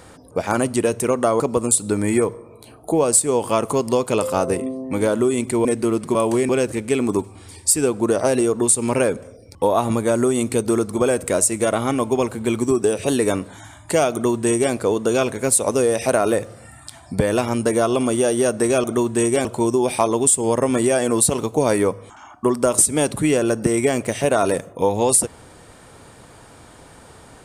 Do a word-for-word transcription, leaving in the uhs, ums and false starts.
waxaana jira tiro dhaawac ka badan sodomeeyo kuwaasi oo qaarkood loo kala qaaday magaalooyinka weyn ee dowlad goboleedka Galmudug sida Guriceel iyo Dhuusamareeb oo ah magaalooyinka dowlad goboleedkaasi gaar ahaan gobolka Galgaduud ee xilligan ka agdhow deegaanka oo dagaalka ka socdo ee Xeraale beelahan dagaalamaya ayaa dagaal dhow deegaankoodu waxa lagu soo waramayaa inuu salka ku hayo dhul daaqsimeed ku yaala deegaanka Xeraale oo hoos